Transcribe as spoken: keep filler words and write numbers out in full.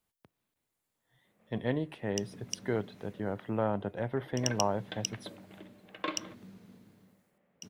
In any case, it's good that you have learned that everything in life has its